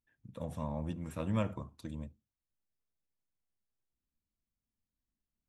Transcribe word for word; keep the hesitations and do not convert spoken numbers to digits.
enfin envie de me faire du mal, quoi, entre guillemets.